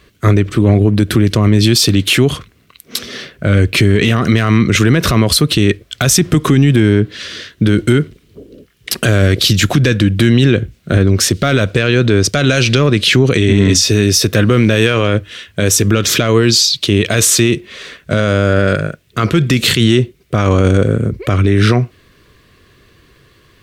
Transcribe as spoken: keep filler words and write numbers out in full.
un des plus grands groupes de tous les temps à mes yeux, c'est les Cure. Euh, que, et un, mais un, je voulais mettre un morceau qui est assez peu connu de, de eux, euh, qui du coup date de deux mille. Euh, donc c'est pas la période, c'est pas l'âge d'or des Cure. Et, mmh. c'est, cet album d'ailleurs, euh, c'est Blood Flowers, qui est assez euh, un peu décrié par, euh, par les gens